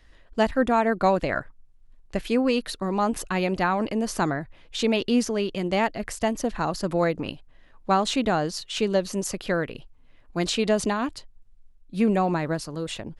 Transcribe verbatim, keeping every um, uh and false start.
Let her daughter go there. The few weeks or months I am down in the summer, she may easily in that extensive house avoid me. While she does, she lives in security. When she does not, you know my resolution.